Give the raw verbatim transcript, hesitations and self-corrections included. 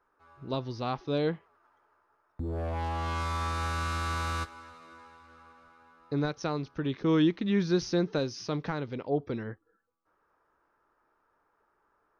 levels off there. And that sounds pretty cool. You could use this synth as some kind of an opener.